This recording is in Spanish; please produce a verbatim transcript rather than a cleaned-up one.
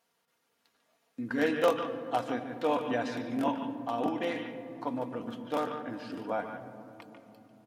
Geldof aceptó y asignó a Ure como productor en su lugar.